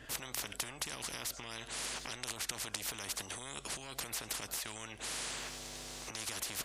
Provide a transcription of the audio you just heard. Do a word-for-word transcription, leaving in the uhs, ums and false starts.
verdünnt ja auch erstmal andere Stoffe, die vielleicht in ho- hoher Konzentration negativ